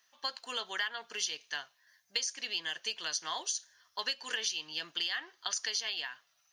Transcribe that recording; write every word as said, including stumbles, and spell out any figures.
pot col·laborar en el projecte, bé escrivint articles nous o bé corregint i ampliant els que ja hi ha.